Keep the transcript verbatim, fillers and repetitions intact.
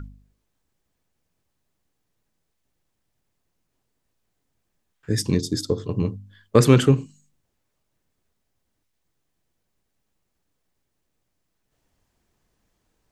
Wer ist denn jetzt ist drauf nochmal? Was meinst du?